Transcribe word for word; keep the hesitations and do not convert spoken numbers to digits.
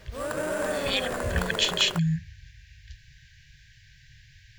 Фильм про Чечню.